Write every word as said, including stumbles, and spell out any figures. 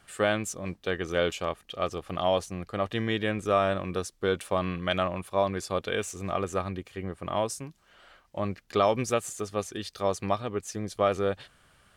Friends und der Gesellschaft, also von außen. Können auch die Medien sein und das Bild von Männern und Frauen, wie es heute ist. Das sind alles Sachen, die kriegen wir von außen. Und Glaubenssatz ist das, was ich draus mache, beziehungsweise